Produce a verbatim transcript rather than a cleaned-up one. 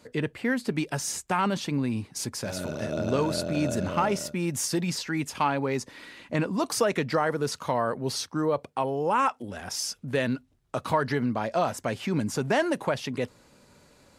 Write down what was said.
It appears to be astonishingly successful uh, at low speeds and high speeds, city streets, highways. And it looks like a driverless car will screw up a lot less than a car driven by us, by humans. So then the question gets